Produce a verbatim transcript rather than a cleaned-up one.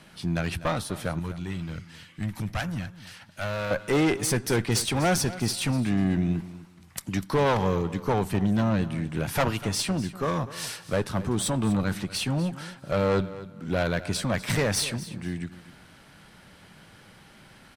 qui n'arrive pas à se faire modeler une, une compagne. Euh, et cette question-là, cette question du, du, corps, euh, du corps au féminin et du, de la fabrication du corps va être un peu au centre de nos réflexions. Euh, la, la question de la création du, du